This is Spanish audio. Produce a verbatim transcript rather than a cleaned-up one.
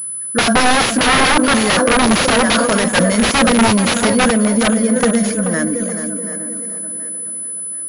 Los vuelos son obligatorios bajo dependencia del Ministerio de Medio Ambiente de Finlandia.